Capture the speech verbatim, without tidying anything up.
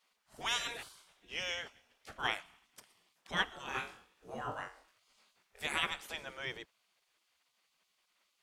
When you pray. Part one, War Room. If you haven't seen the movie,